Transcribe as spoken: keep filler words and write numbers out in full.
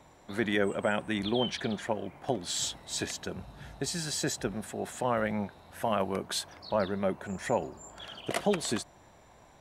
video about the Launch Control Pulse system. This is a system for firing fireworks by remote control. The Pulse is